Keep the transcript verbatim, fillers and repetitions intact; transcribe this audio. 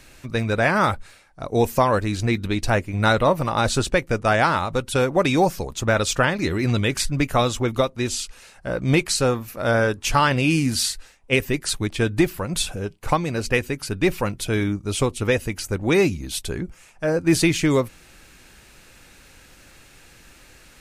Something that our authorities need to be taking note of, and I suspect that they are. But uh, what are your thoughts about Australia in the mix? And because we've got this uh, mix of uh, Chinese ethics, which are different, uh, communist ethics are different to the sorts of ethics that we're used to, uh, this issue of